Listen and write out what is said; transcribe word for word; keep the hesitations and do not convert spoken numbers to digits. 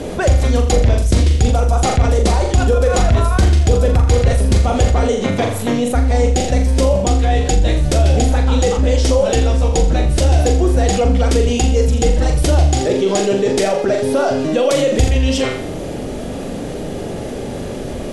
Petit yon tout même si rival pas ça par les bails. Yo pe pas test, yo pe pas contest. Pas même parler d'effects, li ça qui écrit texto. Manque écrit texte, li ça qui les pécho. Les lances sont complexes. C'est pour ça que l'homme clame les idées, il est flex. Et qui rend les perplexes. Yo voyez bienvenue chez